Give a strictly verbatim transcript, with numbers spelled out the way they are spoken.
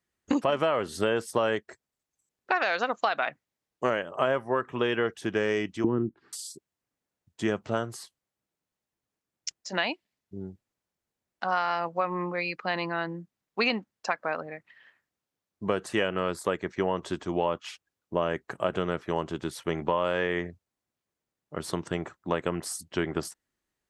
Five hours. It's like five hours. That'll fly by. All right. I have work later today. Do you want? Do you have plans tonight? Mm. Uh, when were you planning on? We can talk about it later. But yeah, no. It's like if you wanted to watch, like I don't know if you wanted to swing by or something. Like I'm doing this